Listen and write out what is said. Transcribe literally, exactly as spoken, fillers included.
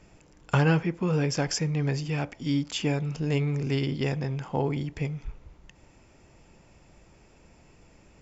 I know people with the exact same name as Yap Yi Jian, Ling Li Yan, and Ho Yiping.